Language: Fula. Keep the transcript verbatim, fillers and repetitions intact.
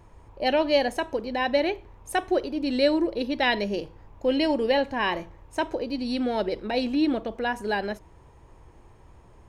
e rogere sappo ɗiɗaɓere sappo e ɗiɗi lewru e hitande he ko lewru weltare sappo e ɗiɗi yimoɓe mbay limo to place de la nation